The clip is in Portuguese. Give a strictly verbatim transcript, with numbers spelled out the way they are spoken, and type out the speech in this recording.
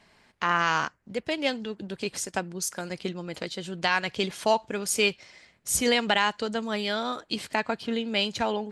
a, dependendo do, do que que você está buscando naquele momento, vai te ajudar naquele foco para você se lembrar toda manhã e ficar com aquilo em mente ao longo